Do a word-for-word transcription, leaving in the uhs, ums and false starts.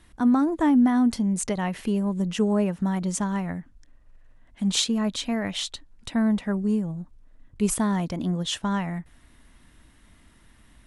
Among thy mountains did I feel the joy of my desire, and she I cherished turned her wheel beside an English fire.